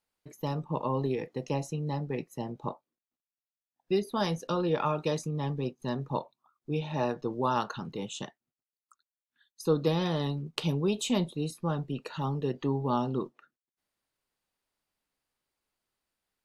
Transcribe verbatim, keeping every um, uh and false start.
example earlier, the guessing number example. This one is earlier our guessing number example. We have the while condition. So then, can we change this one become the do while loop?